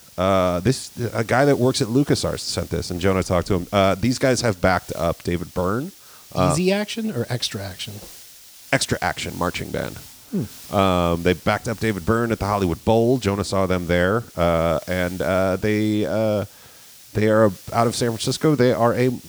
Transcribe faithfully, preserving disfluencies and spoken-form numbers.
Uh, this a guy that works at LucasArts sent this, and Jonah talked to him. Uh, these guys have backed up David Byrne. Uh, Easy Action or Extra Action? Extra Action marching band. Hmm. Um, they backed up David Byrne at the Hollywood Bowl. Jonah saw them there, uh, and uh, they uh, they are out of San Francisco. They are a